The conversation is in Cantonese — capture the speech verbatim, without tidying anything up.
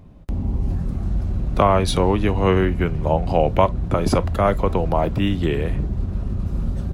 大嫂要去元朗河北第十街嗰度買啲嘢